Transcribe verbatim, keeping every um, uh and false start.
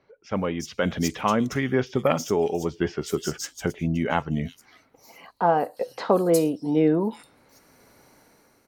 somewhere you'd spent any time previous to that, or, or was this a sort of totally new avenue? Uh, totally new.